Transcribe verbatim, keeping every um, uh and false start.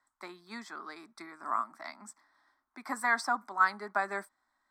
they usually do the wrong things because they're so blinded by their